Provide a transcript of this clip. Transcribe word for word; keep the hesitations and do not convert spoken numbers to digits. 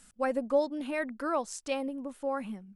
why the golden-haired girl standing before him